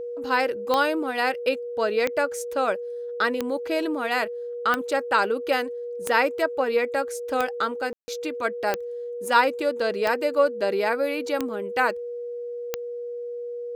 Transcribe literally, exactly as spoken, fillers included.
भायर गोंय म्हळ्यार एक पर्यटक स्थळ आनी मुखेल म्हळ्यार आमच्या तालुक्यान जायते पर्यटक स्थळ आमकां दिश्टी पडटात जायत्यो दर्यादेगो दर्यावेळी जे म्हणटात